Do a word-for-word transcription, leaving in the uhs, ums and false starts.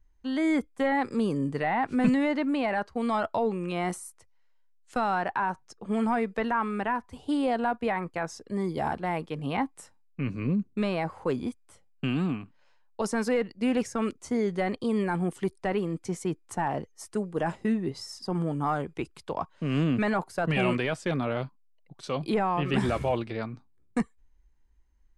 Lite mindre, men nu är det mer att hon har ångest för att hon har ju belamrat hela Biancas nya lägenhet mm. med skit. Mm. Och sen så är det ju liksom tiden innan hon flyttar in till sitt så här stora hus som hon har byggt då. Mm. Men också att Mer hon... om det senare också ja. I Villa Wahlgren.